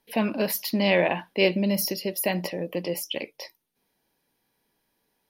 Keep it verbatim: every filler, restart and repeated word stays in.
from Ust-Nera, the administrative center of the district.